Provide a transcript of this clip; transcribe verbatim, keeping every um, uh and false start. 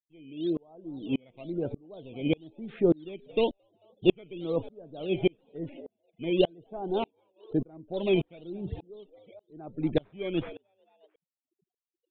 individual y de las familias uruguayas, el beneficio directo de esta tecnología que a veces es media lejana, se transforma en servicios, en aplicaciones